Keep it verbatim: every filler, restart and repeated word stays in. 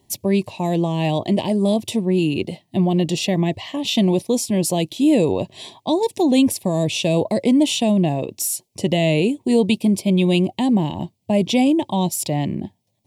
Bree Carlile, and I love to read and wanted to share my passion with listeners like you. All of the links for our show are in the show notes. Today, we will be continuing Emma by Jane Austen.